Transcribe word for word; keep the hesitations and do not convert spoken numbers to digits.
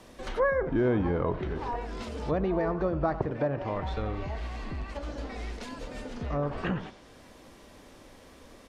Yeah, yeah, okay. Well, anyway, I'm going back to the Benatar, so... Um...